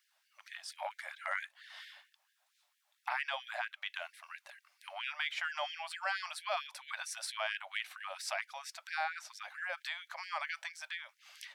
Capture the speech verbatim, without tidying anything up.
Okay, so all good. All right. I know it had to be done from right there. I wanted to make sure no one was around as well to witness this, so I had to wait for a cyclist to pass. I was like, hurry up, dude, come on, I got things to do.